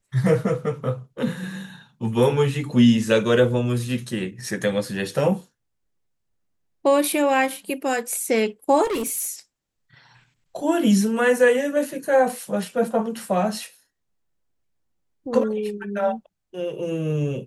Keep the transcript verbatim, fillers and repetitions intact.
Vamos de quiz. Agora vamos de quê? Você tem uma sugestão? Poxa, eu acho que pode ser cores. Cores, mas aí vai ficar, acho que vai ficar muito fácil. Como a gente vai dar Hum, um,